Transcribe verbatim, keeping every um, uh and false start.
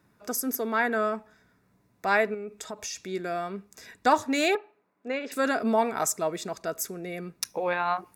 Das sind so meine beiden Top-Spiele. Doch, nee, nee, ich würde Among Us, glaube ich, noch dazu nehmen. Oh ja.